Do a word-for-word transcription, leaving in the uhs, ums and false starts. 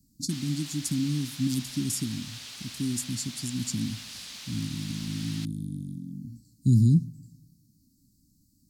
będzie wrzucony w majtki Rosjan. Takie jest nasze przeznaczenie. Mhm.